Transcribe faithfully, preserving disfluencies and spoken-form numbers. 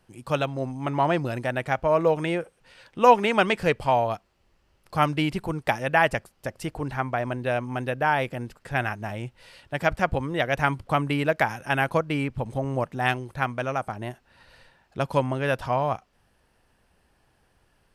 คนละมุมมันมองไม่เหมือนกันนะครับเพราะว่าโลกนี้โลกนี้มันไม่เคยพอความดีที่คุณกะจะได้จากจากที่คุณทำไปมันจะมันจะได้กันขนาดไหนนะครับถ้าผมอยากจะทำความดีแล้วกะอนาคตดีผมคงหมดแรงทำไปแล้วล่ะป่านนี้แล้วคนมันก็จะท้อ